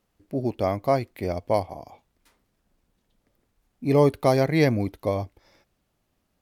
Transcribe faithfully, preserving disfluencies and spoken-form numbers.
puhutaan kaikkea pahaa. Iloitkaa ja riemuitkaa,